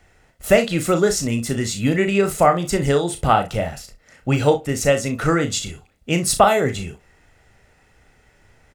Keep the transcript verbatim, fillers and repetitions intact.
Thank you for listening to this Unity of Farmington Hills podcast. We hope this has encouraged you, inspired you,